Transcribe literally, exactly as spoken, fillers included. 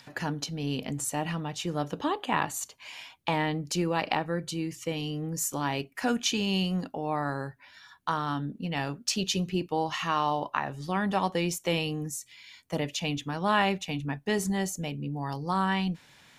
come to me and said how much you love the podcast. And do I ever do things like coaching or, um, you know, teaching people how I've learned all these things that have changed my life, changed my business, made me more aligned.